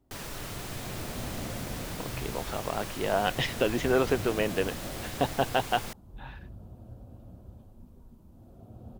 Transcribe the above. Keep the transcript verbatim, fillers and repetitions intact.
Ok, vamos a aquí a... Estás diciéndolos en tu mente, ¿no?